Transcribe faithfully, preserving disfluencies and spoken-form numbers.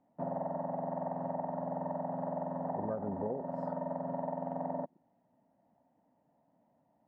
eleven volts.